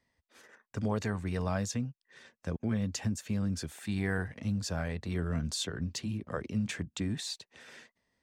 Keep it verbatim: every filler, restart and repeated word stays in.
the more they're realizing that when intense feelings of fear, anxiety, or uncertainty are introduced